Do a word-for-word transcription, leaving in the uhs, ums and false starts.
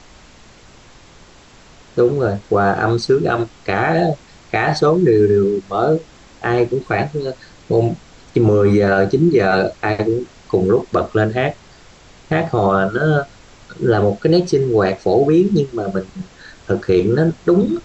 Đúng rồi, hòa âm xướng âm cả cả xóm đều đều mở, ai cũng khoảng một mười giờ chín giờ ai cũng cùng lúc bật lên hát. Hát hò nó là một cái nét sinh hoạt phổ biến nhưng mà mình thực hiện nó đúng